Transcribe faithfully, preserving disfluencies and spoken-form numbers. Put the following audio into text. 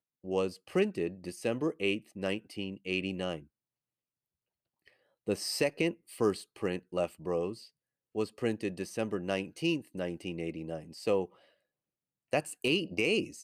was printed December eighth, nineteen eighty-nine. The second first print, Left Bros, was printed December nineteenth, nineteen eighty-nine. So that's eight days.